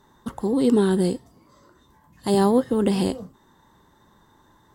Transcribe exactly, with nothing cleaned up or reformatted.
markuu u imaaday ayaa wuxuu dhahay